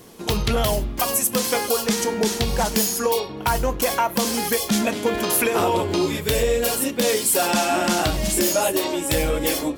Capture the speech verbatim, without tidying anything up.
Un plan, artiste peut faire connexion pour qu'on garde un flow. I don't care avant d'arriver, mettre contre tout fléau. Avant pour arriver dans ce pays ça, c'est pas des misères, on est pour